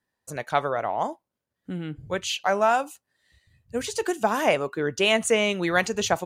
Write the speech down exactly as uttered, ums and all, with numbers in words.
wasn't a cover at all, mm-hmm. which I love. It was just a good vibe. Like, we were dancing. We rented the shuffle